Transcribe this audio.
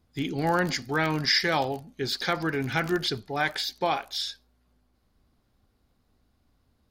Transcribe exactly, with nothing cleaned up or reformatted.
The orange-brown shell is covered in hundreds of black spots.